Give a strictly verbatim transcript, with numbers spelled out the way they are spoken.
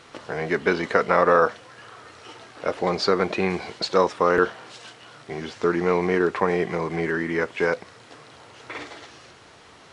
We're going to get busy cutting out our F one seventeen stealth fighter. We use thirty millimeter, twenty-eight millimeter E D F jet.